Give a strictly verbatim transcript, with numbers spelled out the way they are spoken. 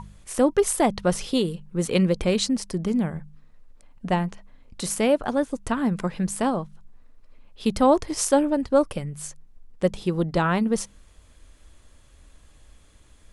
So beset was he with invitations to dinner that, to save a little time for himself, he told his servant Wilkins that he would dine with